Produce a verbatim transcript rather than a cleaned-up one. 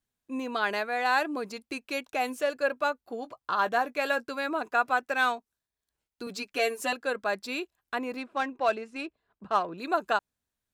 निमाण्या वेळार म्हजी तिकेट कॅन्सल करपाक खूब आदार केलो तुवें म्हाका, पात्रांव. तुजी कॅन्सल करपाची आनी रिफंड पॉलिसी भावली म्हाका.